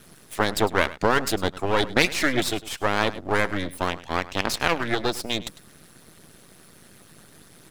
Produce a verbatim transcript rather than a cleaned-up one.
friends over at Burns and McCoy. Make sure you subscribe wherever you find podcasts, however you're listening to